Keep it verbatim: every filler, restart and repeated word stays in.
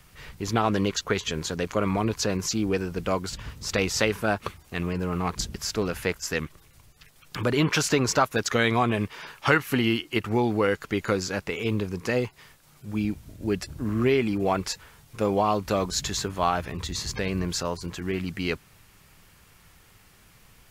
is now the next question. So they've got to monitor and see whether the dogs stay safer and whether or not it still affects them. But interesting stuff that's going on, and hopefully it will work, because at the end of the day, we would really want the wild dogs to survive and to sustain themselves and to really be a